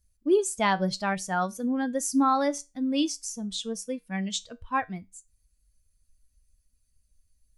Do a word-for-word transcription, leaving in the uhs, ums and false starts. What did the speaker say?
We established ourselves in one of the smallest and least sumptuously furnished apartments.